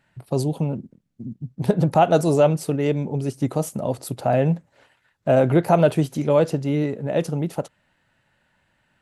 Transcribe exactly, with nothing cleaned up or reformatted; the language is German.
versuchen, mit einem Partner zusammenzuleben, um sich die Kosten aufzuteilen. Äh, Glück haben natürlich die Leute, die einen älteren Mietvertrag